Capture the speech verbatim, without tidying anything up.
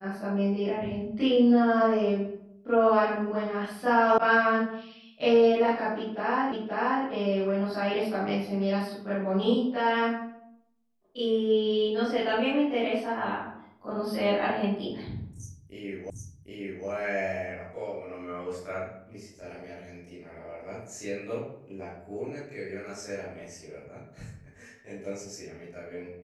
también de ir a Argentina, de probar un buen asado, pan, eh, la capital, eh, Buenos Aires también se mira súper bonita y no sé, también me interesa conocer Argentina. Y, bu- y bueno, cómo no me va a gustar visitar a mi Argentina, la verdad, siendo la cuna que vio nacer a Messi, ¿verdad? Entonces sí, a mí también.